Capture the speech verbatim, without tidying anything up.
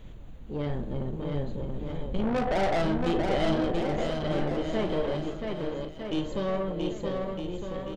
Yeah, yeah, yeah. And what are uh, the uh, the uh, beside the beside the we saw we saw we saw